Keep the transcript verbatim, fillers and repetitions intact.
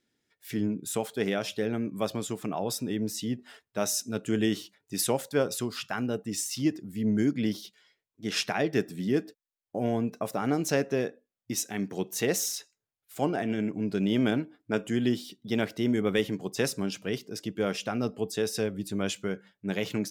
vielen Softwareherstellern, was man so von außen eben sieht, dass natürlich die Software so standardisiert wie möglich gestaltet wird. Und auf der anderen Seite ist ein Prozess von einem Unternehmen natürlich, je nachdem, über welchen Prozess man spricht, es gibt ja Standardprozesse, wie zum Beispiel ein Rechnungs-